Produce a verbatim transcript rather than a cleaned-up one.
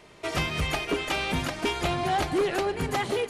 تبيعوني راح